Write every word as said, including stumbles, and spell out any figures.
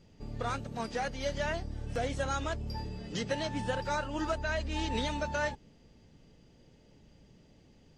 प्रांत पहुंचा दिए जाए सही सलामत, जितने भी सरकार रूल बताएगी, नियम बताएगी।